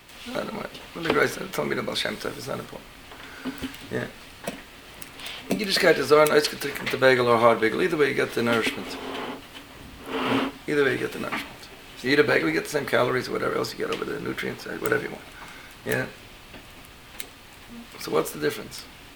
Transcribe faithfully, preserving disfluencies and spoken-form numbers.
Dynamite. When the guys told me about Shem Tov, it's not important. Yeah. In Yiddishkeit is our nice getricked the bagel or hard bagel. Either way you get the nourishment. Either way you get the nourishment. So you eat a bagel, you get the same calories, whatever else you get over the nutrients, whatever you want. Yeah. So what's the difference?